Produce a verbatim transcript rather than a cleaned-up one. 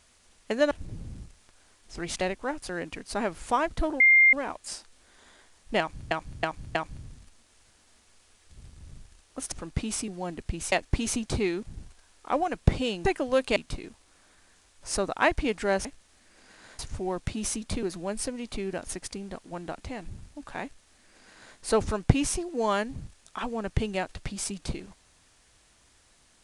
And then three static routes are entered. So I have five total routes. Now, now, now, now. Let's go from P C one to P C at P C two. I want to ping. Take a look at P C two. So the I P address for P C two is one seventy-two dot sixteen dot one dot ten. Okay. So from P C one, I want to ping out to P C two.